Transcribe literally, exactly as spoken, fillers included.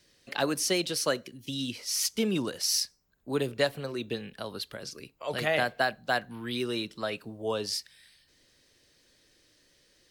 I would say just like the stimulus would have definitely been Elvis Presley. Okay. Like that that that really like was